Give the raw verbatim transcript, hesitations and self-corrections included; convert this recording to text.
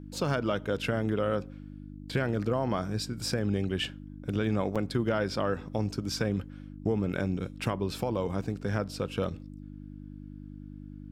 Also had like a triangular triangle drama. Is it the same in English? You know, when two guys are onto the same woman and uh, troubles follow. I think they had such a